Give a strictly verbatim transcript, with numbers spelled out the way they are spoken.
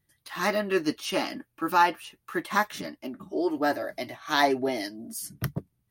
tied under the chin, provide protection in cold weather and high winds.